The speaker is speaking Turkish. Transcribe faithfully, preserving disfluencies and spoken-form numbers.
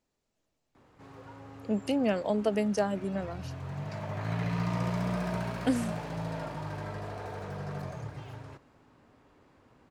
Bilmiyorum, onu da benim cahilliğime ver.